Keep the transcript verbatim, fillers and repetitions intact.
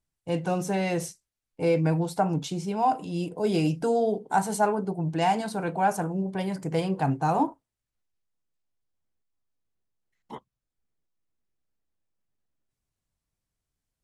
Entonces, eh, me gusta muchísimo. Y oye, ¿y tú haces algo en tu cumpleaños o recuerdas algún cumpleaños que te haya encantado?